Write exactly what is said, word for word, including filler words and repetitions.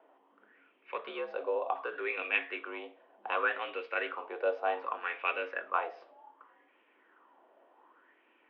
Forty years ago, after doing a math degree, I went on to study computer science on my father's advice.